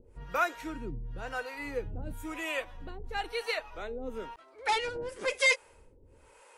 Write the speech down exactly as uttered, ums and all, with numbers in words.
Ben Kürdüm. Ben Aleviyim. Ben Suriyim. Ben Çerkezim. Ben Lazım. Ben Özbek'im.